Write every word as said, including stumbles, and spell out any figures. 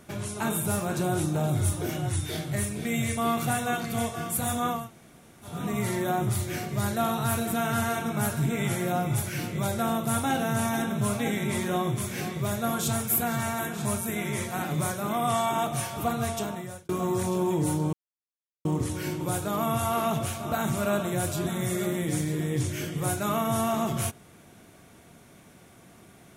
عز وجل إني ما خلقت سما ولا أرضا مدهيا ولا قمرا منيرا ولا شمسا مضيئا ولا فلكا يدور ولا بحرا يجري ولا